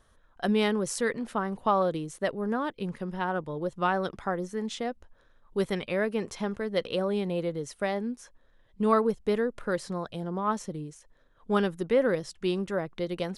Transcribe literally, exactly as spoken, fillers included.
a man with certain fine qualities that were not incompatible with violent partisanship, with an arrogant temper that alienated his friends, nor with bitter personal animosities, one of the bitterest being directed against